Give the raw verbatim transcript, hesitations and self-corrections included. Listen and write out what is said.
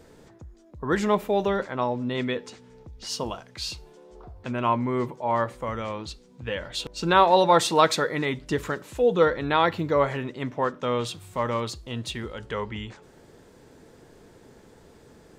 original folder and I'll name it selects. And then I'll move our photos there. So, so now all of our selects are in a different folder, and now I can go ahead and import those photos into Adobe.